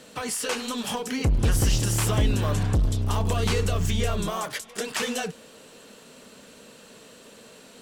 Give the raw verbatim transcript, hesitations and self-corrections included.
Bei seinem Hobby lass ich das sein, Mann. Aber jeder wie er mag, dann klingelt